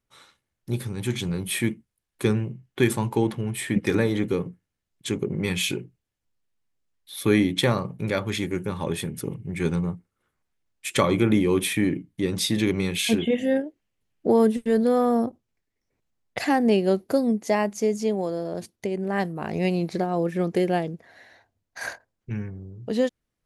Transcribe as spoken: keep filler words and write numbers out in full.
你可能就只能去跟对方沟通，去 delay 这个这个面试，所以这样应该会是一个更好的选择，你觉得呢？去找一个理由去延期这个面我试。其实我觉得看哪个更加接近我的 deadline 吧，因为你知道我这种 deadline。嗯。